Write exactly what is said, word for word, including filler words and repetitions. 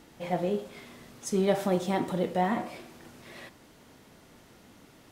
heavy, so you definitely can't put it back.